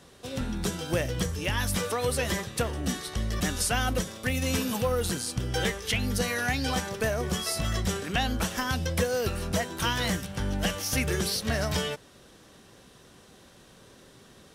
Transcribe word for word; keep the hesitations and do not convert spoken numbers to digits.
Wet, the ice frozen toes, and the sound of breathing horses. Their chains they ring like bells. Remember how good that pine, that cedar smell.